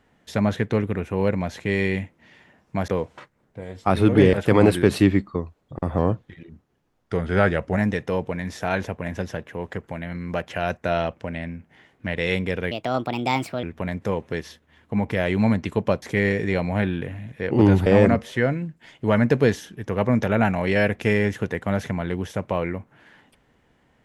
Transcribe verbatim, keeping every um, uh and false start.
Está más que todo el crossover, más que más todo. Entonces, Ah, yo eso es creo que bien, esa es tema en como el... específico. Ajá. Entonces allá ponen de todo, ponen salsa, ponen salsa choque, ponen bachata, ponen merengue, reggaetón, ponen dancehall, ponen todo, pues como que hay un momentico para que, digamos, el, eh, otra es una buena Mujer, opción. Igualmente, pues, le toca preguntarle a la novia a ver qué discoteca son las que más le gusta a Pablo.